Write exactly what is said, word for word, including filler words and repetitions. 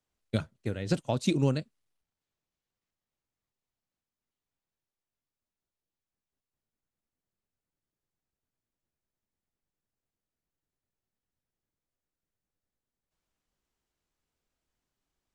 Kiểu đấy rất khó chịu luôn đấy.